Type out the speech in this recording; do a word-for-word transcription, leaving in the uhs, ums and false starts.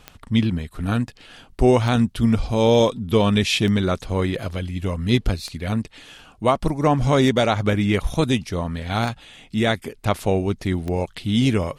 تکمیل می کنند، پوهنتون‌ها دانش ملت‌های اولی را می‌پذیرند و پروگرام‌های به رهبری خود جامعه یک تفاوت واقعی را